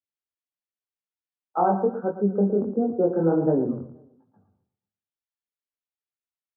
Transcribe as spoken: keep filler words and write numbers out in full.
Artık hakikati ilk yakalandayım.